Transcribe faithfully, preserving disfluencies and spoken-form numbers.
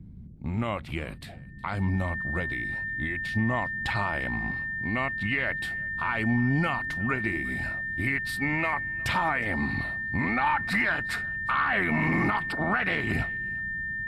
Not yet. I'm not ready. It's not time. Not yet. I'm not ready. It's not time. Not yet. I'm not ready.